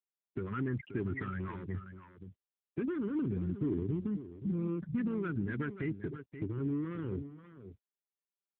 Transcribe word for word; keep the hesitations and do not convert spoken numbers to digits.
So I'm interested in trying all of them. There's a lemon one too, isn't there? Uh, people have never tasted it. I don't know.